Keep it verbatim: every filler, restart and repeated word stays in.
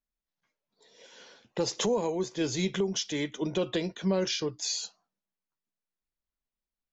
Das Torhaus der Siedlung steht unter Denkmalschutz.